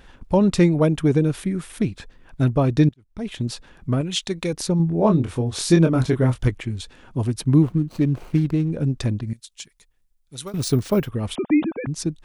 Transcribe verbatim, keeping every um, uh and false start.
Ponting went within a few feet, and by dint of patience managed to get some wonderful cinematograph pictures of its movements in feeding and tending its chick, as well as some photographs of events